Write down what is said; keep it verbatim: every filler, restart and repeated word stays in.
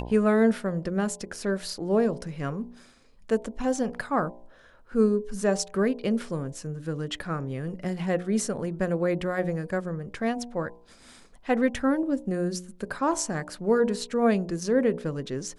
He learned from domestic serfs loyal to him that the peasant Karp, who possessed great influence in the village commune and had recently been away driving a government transport, had returned with news that the Cossacks were destroying deserted villages